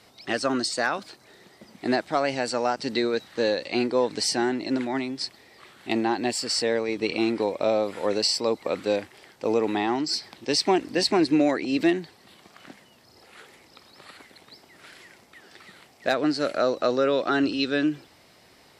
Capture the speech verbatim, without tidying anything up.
as on the south, and that probably has a lot to do with the angle of the sun in the mornings and not necessarily the angle of or the slope of the, the little mounds. This one, this one's more even. That one's a, a, a little uneven.